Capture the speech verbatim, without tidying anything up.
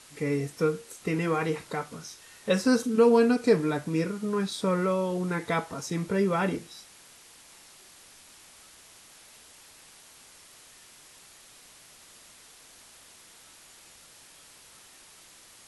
Que esto tiene varias capas. Eso es lo bueno, que Black Mirror no es solo una capa, siempre hay varias.